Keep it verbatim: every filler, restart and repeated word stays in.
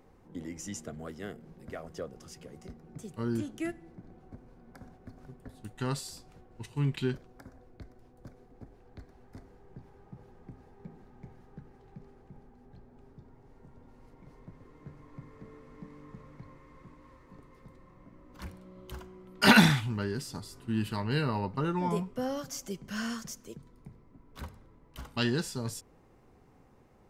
Il existe un moyen de garantir notre sécurité. T'es dégueu. On se casse. Bon, je trouve une clé. Bah yes, si tout est fermé, on va pas aller loin. Des hein. portes, des portes, des... Bah yes,